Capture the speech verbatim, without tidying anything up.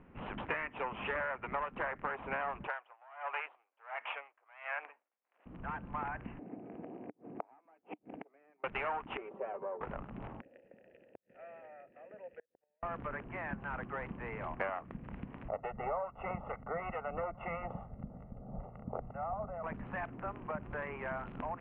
Substantial share of the military personnel in terms of loyalties and direction, command? Not much. How much command would the old chiefs have over them? Uh, a little bit more, but again, not a great deal. Yeah. Uh, did the old chiefs agree to the new chiefs? No, they'll accept them, but they uh, only